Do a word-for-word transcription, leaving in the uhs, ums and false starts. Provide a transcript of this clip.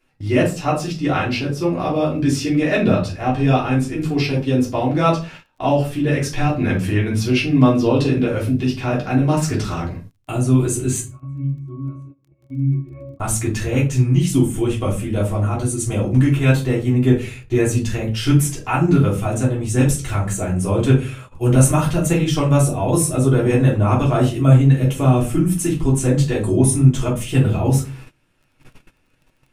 Jetzt hat sich die Einschätzung aber ein bisschen geändert. R P A eins Infochef Jens Baumgart, auch viele Experten empfehlen inzwischen, man sollte in der Öffentlichkeit eine Maske tragen. Also es ist Maske trägt, nicht so furchtbar viel davon hat. Es ist mehr umgekehrt. Derjenige, der sie trägt, schützt andere, falls er nämlich selbst krank sein sollte. Und das macht tatsächlich schon was aus. Also da werden im Nahbereich immerhin etwa fünfzig Prozent der großen Tröpfchen raus.